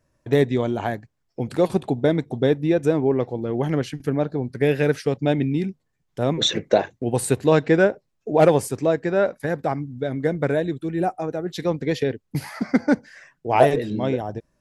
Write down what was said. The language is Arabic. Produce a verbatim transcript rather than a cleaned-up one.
اعدادي ولا حاجه. قمت جاي واخد كوبايه من الكوبايات ديت زي ما بقول لك والله، واحنا ماشيين في المركب قمت جاي غارف شويه ميه من النيل. تمام. وشربتها. وبصيت لها كده، وانا بصيت لها كده، فهي بتاع قام جنب برقلي بتقول لي لا ما تعملش كده، قمت جاي شارب. لا وعادي ال... ميه عاديه.